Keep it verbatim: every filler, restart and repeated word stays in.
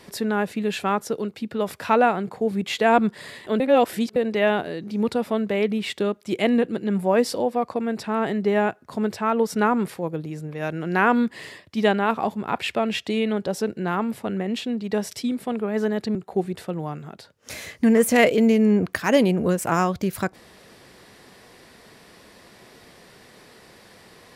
National viele Schwarze und People of Color an Covid sterben. Und auch wie in der die Mutter von Bailey stirbt, die endet mit einem Voice-Over-Kommentar, in der kommentarlos Namen vorgelesen werden. Und Namen, die danach auch im Abspann stehen. Und das sind Namen von Menschen, die das Team von Grey's Anatomy mit Covid verloren hat. Nun ist ja in den, gerade in den U S A auch die Fraktion